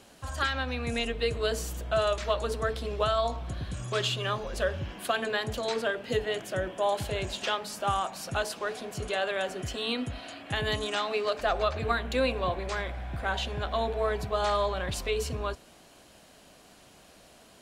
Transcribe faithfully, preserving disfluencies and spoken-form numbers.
Time, I mean, we made a big list of what was working well, which, you know, was our fundamentals, our pivots, our ball fakes, jump stops, us working together as a team. And then, you know, we looked at what we weren't doing well. We weren't crashing the O boards well, and our spacing was